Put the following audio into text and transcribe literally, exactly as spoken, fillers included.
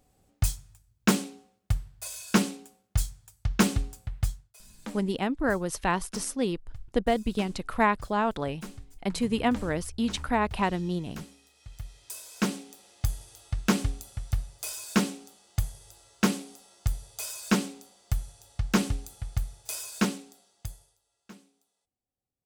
When the emperor was fast asleep, the bed began to crack loudly, and to the empress each crack had a meaning.